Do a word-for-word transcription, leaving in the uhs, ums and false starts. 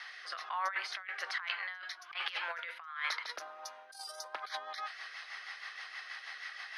are already starting to tighten up and get more defined.